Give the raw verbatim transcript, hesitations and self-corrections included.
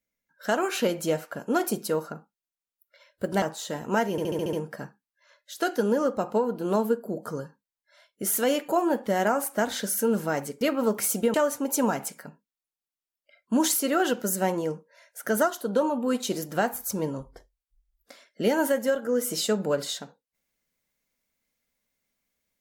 Хорошая девка, но тетеха. Подмладшая Маринка. Что-то ныла по поводу новой куклы. Из своей комнаты орал старший сын Вадик. Требовал к себе математика. Муж Сережа позвонил. Сказал, что дома будет через двадцать минут. Лена задергалась еще больше.